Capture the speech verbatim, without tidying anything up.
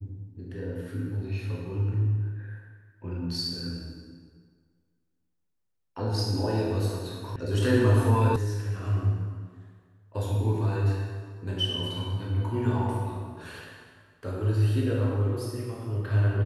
mit der fühlt man sich verbunden und ähm, alles Neue, was dazu kommt. Also stell dir mal vor, es ist, keine Ahnung, aus dem Urwald Menschen auftauchen, die haben eine grüne Hautfarbe. Da würde sich jeder darüber lustig machen und keiner würde